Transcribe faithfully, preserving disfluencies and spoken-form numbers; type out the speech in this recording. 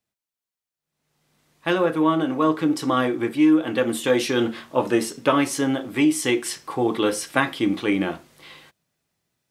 Hello everyone and welcome to my review and demonstration of this Dyson V six cordless vacuum cleaner.